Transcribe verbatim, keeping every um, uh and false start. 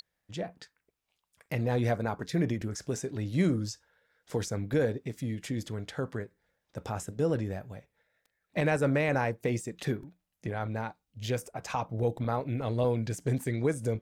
reject. And now you have an opportunity to explicitly use for some good if you choose to interpret the possibility that way. And as a man, I face it too. You know, I'm not just atop woke mountain alone dispensing wisdom.